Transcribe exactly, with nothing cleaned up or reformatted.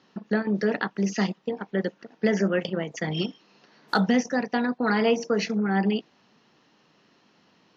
आपल्यानंतर आपले साहित्य, आपलं दप्तर आपल्या जवळ ठेवायचं आहे. अभ्यास करताना कोणालाही स्पर्श होणार नाही.